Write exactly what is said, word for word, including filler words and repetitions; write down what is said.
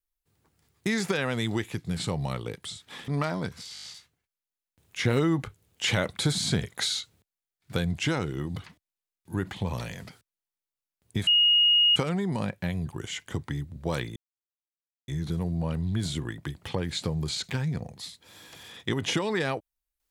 Is there any wickedness on my lips? Malice. Job chapter six. Then Job replied, If only my anguish could be weighed and all my misery be placed on the scales, it would surely outweigh